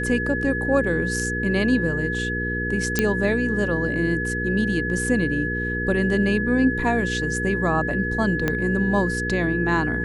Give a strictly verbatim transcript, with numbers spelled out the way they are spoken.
take up their quarters in any village, they steal very little in its immediate vicinity, but in the neighboring parishes they rob and plunder in the most daring manner.